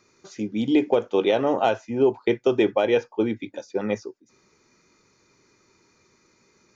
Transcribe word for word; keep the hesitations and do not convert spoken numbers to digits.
civil ecuatoriano ha sido objeto de varias codificaciones oficiales.